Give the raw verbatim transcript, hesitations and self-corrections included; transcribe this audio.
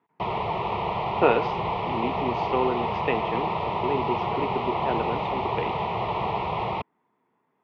First, you need to install an extension to play those clickable elements on the page.